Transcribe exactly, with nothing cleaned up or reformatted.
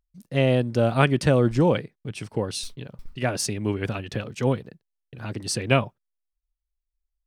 and uh, Anya Taylor-Joy, which of course, you know, you got to see a movie with Anya Taylor-Joy in it. You know, how can you say no?